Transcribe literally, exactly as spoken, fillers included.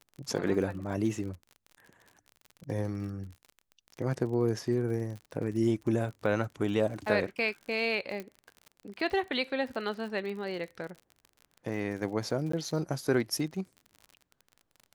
Esa No, no película es sé. malísima. Em, ¿qué más te puedo decir de esta película? Para no A spoilearte, a ver, ver. ¿qué, qué, eh, ¿qué otras películas conoces del mismo director? Eh, de Wes Anderson, Asteroid City.